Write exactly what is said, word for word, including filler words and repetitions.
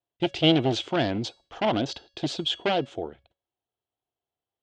Fifteen of his friends promised to subscribe for it.